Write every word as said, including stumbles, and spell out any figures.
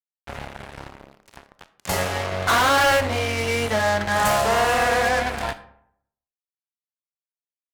I need another